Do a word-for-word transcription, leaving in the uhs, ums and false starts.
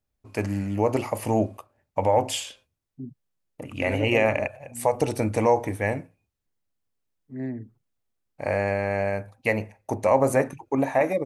كنت الواد الحفروك، ما بقعدش. يعني جامد والله. هي فترة انطلاقي، فاهم. امم. آه يعني كنت اه بذاكر كل حاجة.